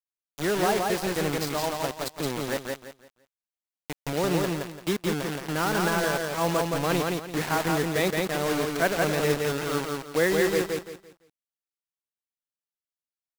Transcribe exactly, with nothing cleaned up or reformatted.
Your life isn't going to be solved by just being rich. More than even not a matter of how much money you have in your bank account or your credit limit is or where you're